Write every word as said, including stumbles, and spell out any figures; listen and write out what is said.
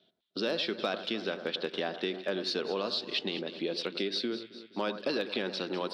Az első pár kézzel festett játék először olasz és német piacra készült, majd ezerkilencszáznyolcvanban